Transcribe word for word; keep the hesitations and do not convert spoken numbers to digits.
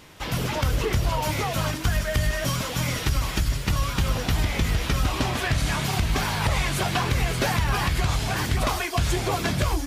Hands up, hands down. Back up, back up. Tell me what you gonna do.